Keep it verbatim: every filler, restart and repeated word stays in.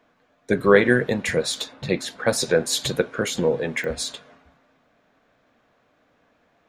The greater interest takes precedence to the personal interest.